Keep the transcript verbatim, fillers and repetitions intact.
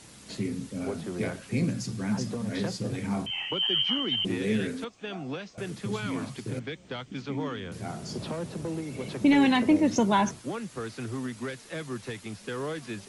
to uh, get payments of ransom, right? So they have. What the jury did, it took them less than two hours to convict Doctor Zahoria. It's hard to believe what's. You know, and I think it's the last. One person who regrets ever taking steroids is